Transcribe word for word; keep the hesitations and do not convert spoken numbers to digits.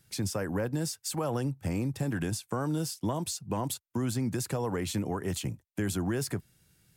Cite redness, swelling, pain, tenderness, firmness, lumps, bumps, bruising, discoloration, or itching. There's a risk of